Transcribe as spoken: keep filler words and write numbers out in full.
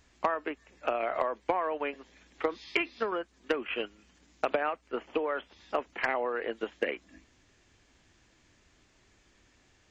are, be, uh, are borrowing from ignorant notions about the source of power in the state.